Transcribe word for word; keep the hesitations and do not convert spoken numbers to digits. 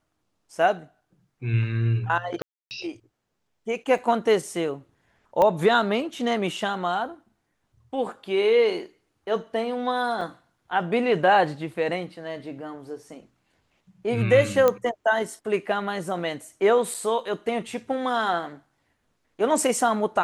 sabe? Hum. Aí, o que que aconteceu? Obviamente, né, me chamaram porque eu tenho uma habilidade diferente, né, digamos assim. E deixa Hum. eu tentar explicar mais ou menos. Eu sou, eu tenho tipo uma, eu não sei se é uma